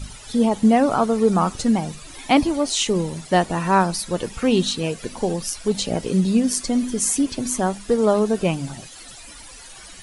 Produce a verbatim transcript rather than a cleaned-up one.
He had no other remark to make, and he was sure that the house would appreciate the course which had induced him to seat himself below the gangway.